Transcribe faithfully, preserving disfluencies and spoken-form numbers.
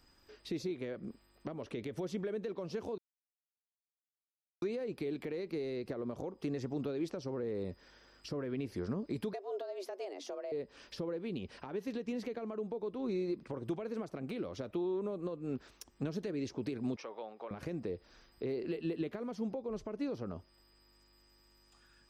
Sí, sí, que vamos, que, que fue simplemente el consejo día y que él cree que, que a lo mejor tiene ese punto de vista sobre, sobre Vinicius, ¿no? ¿Y tú qué punto de vista tienes sobre, sobre Vini? A veces le tienes que calmar un poco tú, y porque tú pareces más tranquilo, o sea, tú no, no, no se te ve discutir mucho con, con la gente. Eh, ¿le, ¿Le calmas un poco en los partidos o no?